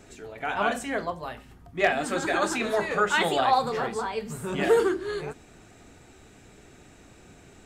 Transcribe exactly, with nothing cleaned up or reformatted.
Like, I, I want to see her love life. Yeah, that's what I was gonna, I want to see more personal life. I see all the love lives. Yeah.